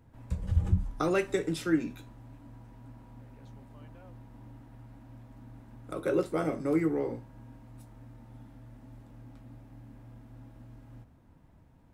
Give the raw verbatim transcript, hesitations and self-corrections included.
I like the intrigue. I guess we'll find out. Okay, let's find out. Know your role.